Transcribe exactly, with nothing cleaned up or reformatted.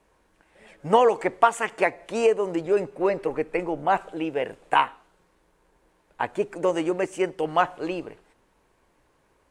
No, lo que pasa es que aquí es donde yo encuentro que tengo más libertad. Aquí es donde yo me siento más libre.